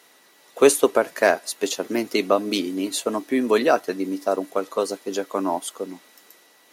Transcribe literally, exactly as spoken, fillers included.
Questo perché, specialmente i bambini, sono più invogliati ad imitare un qualcosa che già conoscono.